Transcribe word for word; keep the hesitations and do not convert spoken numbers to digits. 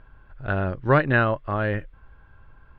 Uh, right now, I